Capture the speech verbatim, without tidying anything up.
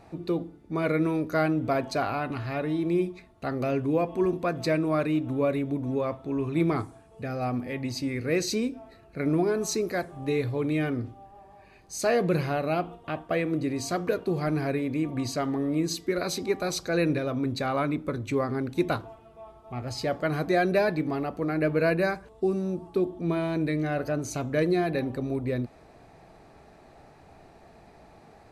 untuk merenungkan bacaan hari ini tanggal dua puluh empat Januari dua ribu dua puluh lima dalam edisi Resi Renungan Singkat Dehonian. Saya berharap apa yang menjadi sabda Tuhan hari ini bisa menginspirasi kita sekalian dalam menjalani perjuangan kita. Maka siapkan hati Anda dimanapun Anda berada untuk mendengarkan sabdanya dan kemudian